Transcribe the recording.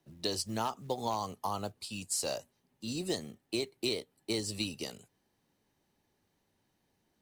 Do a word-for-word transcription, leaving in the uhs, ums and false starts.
does not belong on a pizza, even it it is vegan.